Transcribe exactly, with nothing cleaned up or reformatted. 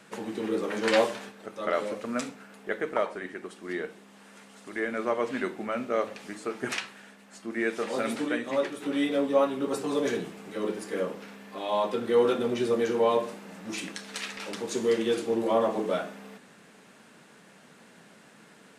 Pokud to bude zaměřovat, tak, tak práce tam nem... Jaké práce, když je to studie? Studie je nezávazný dokument a výsledkem studie tam se nemusí... Ale, ale tu studii neudělá nikdo bez toho zaměření geodetického. A ten geodet nemůže zaměřovat buší. On potřebuje vidět z bodu A na bod B.